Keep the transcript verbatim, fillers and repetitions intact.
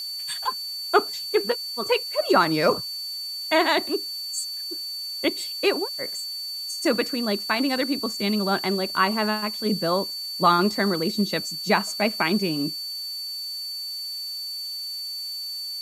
if the people take pity on you. And it, it works. So between like finding other people standing alone and like I have actually built long-term relationships just by finding